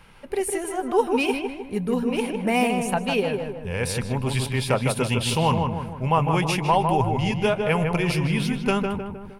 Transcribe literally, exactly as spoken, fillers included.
Você precisa dormir e dormir bem, sabia? É, segundo os especialistas em sono, uma noite mal dormida é um prejuízo e tanto.